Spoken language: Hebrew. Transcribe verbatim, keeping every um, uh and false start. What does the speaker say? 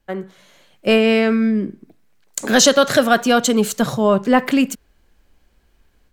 רשתות חברתיות שנפתחות, להקליט